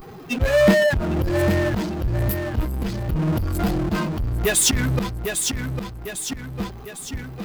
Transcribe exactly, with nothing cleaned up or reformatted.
Yes, you, yes, you, yes, you, yes, you.